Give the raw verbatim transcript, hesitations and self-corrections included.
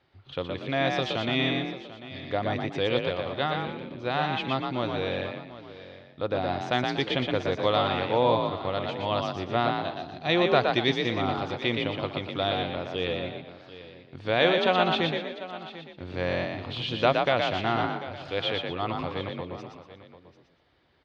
עכשיו, לפני עשר שנים, גם הייתי צעיר יותר, אבל גם זה היה נשמע כמו איזה, לא יודע, סיינס פיקשן כזה, כל הירוק וכל הלשמור על הסביבה. היו את האקטיביסטים החזקים שהיו מחלקים פליירים בעזריאלי, והיו את שאר האנשים. ואני חושב שדווקא השנה, אחרי שכולנו חווינו פה